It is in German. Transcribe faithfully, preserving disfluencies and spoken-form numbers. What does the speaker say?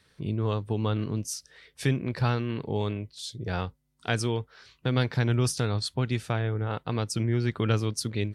nur, wo man uns finden kann. Und ja, also wenn man keine Lust hat, auf Spotify oder Amazon Music oder so zu gehen,